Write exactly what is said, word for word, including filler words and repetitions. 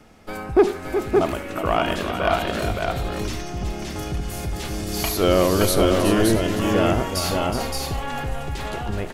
I'm like crying in the bathroom. So we're gonna send you that.